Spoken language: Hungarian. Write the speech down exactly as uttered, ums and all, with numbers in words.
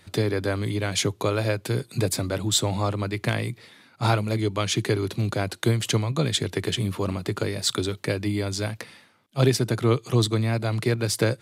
terjedelmű írásokkal lehet december huszonharmadikáig. A három legjobban sikerült munkát könyvcsomaggal és értékes informatikai eszközökkel díjazzák. A részletekről Rozgonyi Ádám kérdezte